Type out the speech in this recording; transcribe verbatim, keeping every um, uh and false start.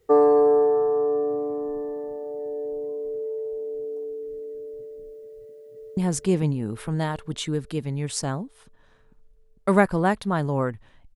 has given you from that which you have given yourself? Recollect, my lord,